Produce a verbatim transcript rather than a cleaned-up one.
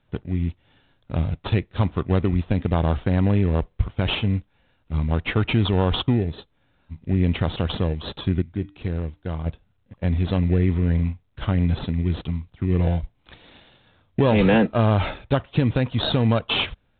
that we uh, take comfort, whether we think about our family or our profession, um, our churches or our schools. We entrust ourselves to the good care of God and his unwavering kindness and wisdom through it all. Well, Amen. Uh, Doctor Kim, thank you so much